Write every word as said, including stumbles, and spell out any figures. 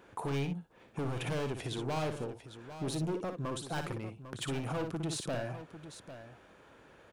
The Queen, who had heard of his arrival, was in the utmost agony between hope and despair.